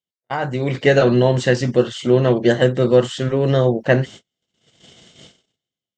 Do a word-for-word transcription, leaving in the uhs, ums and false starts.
قعد يقول كده وان هو مش هيسيب برشلونة وبيحب برشلونة وكان